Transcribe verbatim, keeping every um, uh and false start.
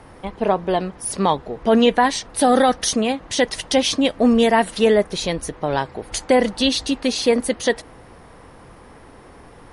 problem smogu, ponieważ corocznie przedwcześnie umiera wiele tysięcy Polaków. czterdzieści tysięcy przed